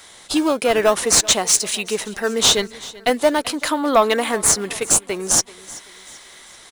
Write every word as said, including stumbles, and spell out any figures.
He will get it off his chest if you give him permission, and then I can come along in a hansom and fix things.